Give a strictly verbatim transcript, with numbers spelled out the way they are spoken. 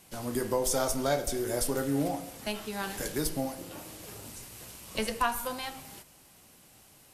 I'm going to give both sides some latitude. Ask whatever you want. Thank you, Your Honor. At this point. Is it possible, ma'am?